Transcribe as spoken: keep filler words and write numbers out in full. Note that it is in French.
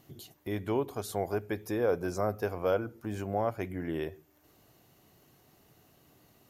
et d'autres sont répétés à des intervalles plus ou moins réguliers.